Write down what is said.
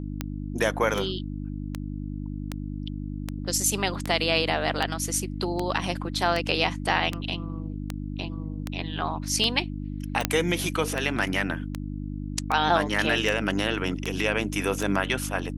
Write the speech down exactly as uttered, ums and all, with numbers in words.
De acuerdo. Y entonces sí me gustaría ir a verla. No sé si tú has escuchado de que ya está en, en, en, en los cines. Acá en México sale mañana. Ah, Mañana, ok. el día de mañana, el, veinte el día veintidós de mayo, sale